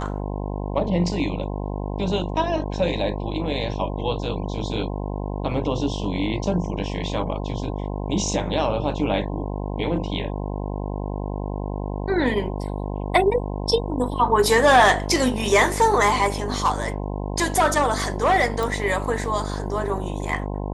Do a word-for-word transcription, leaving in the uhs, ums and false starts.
完全自由的，就是他可以来读，因为好多这种就是他们都是属于政府的学校嘛，就是你想要的话就来读，没问题的。嗯，哎，那这样的话，我觉得这个语言氛围还挺好的，就造就了很多人都是会说很多种语言。